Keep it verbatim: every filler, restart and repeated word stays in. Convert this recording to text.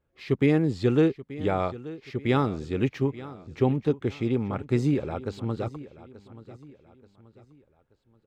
شُپین ضِلعہٕ یا شُپیان ضِلعہٕ چھُ جۆم تہٕ کٔشیٖر مرکزی علاقَس منٛز اکھ